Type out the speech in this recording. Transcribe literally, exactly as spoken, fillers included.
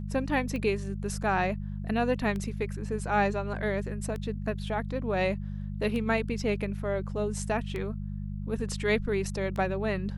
Sometimes he gazes at the sky, and other times he fixes his eyes on the earth in such an abstracted way that he might be taken for a clothed statue, with its drapery stirred by the wind.